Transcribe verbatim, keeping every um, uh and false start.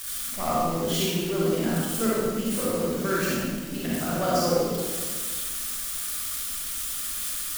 Well, she'd be really in a sort of version, even if I was old.